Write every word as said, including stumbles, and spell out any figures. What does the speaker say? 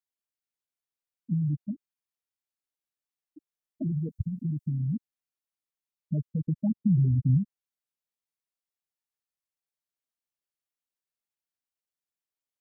Let's take a second breathing.